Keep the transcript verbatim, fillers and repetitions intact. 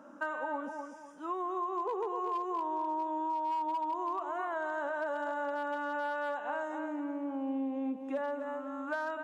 السوء أن كذب